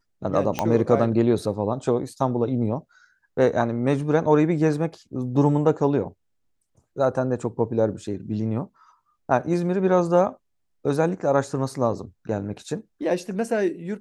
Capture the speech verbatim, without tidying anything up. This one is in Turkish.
Yani Ya adam çoğu Amerika'dan aynen. geliyorsa falan çoğu İstanbul'a iniyor. Ve yani mecburen orayı bir gezmek durumunda kalıyor. Zaten de çok popüler bir şehir, biliniyor. Yani İzmir'i biraz daha özellikle araştırması lazım gelmek için. Ya işte mesela yurt